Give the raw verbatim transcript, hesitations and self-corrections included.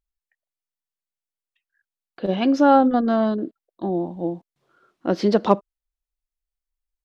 그 행사하면은 어 어. 아 진짜 밥